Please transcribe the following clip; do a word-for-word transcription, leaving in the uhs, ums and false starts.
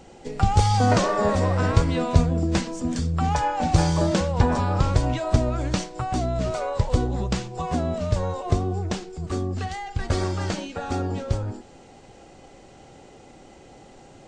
Oh, I'm yours. Oh, I'm yours. Oh, oh, baby, do believe I'm yours.